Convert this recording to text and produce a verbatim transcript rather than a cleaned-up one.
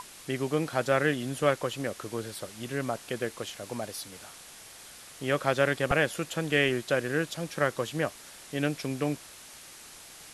미국은 가자를 인수할 것이며 그곳에서 일을 맡게 될 것이라고 말했습니다. 이어 가자를 개발해 수천 개의 일자리를 창출할 것이며 이는 중동